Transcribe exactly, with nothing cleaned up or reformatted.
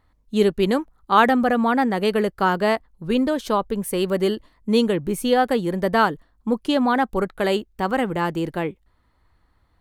இருப்பினும், ஆடம்பரமான நகைகளுக்காக window shopping செய்வதில் நீங்கள் பிஸியாக இருந்ததால் முக்கியமான பொருட்களைத் தவறவிடாதீர்கள்.